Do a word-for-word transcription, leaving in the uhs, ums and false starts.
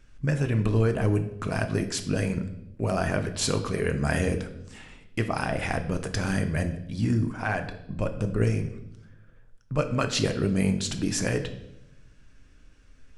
Method employed, I would gladly explain while I have it so clear in my head, if I had but the time and you had but the brain. But much yet remains to be said.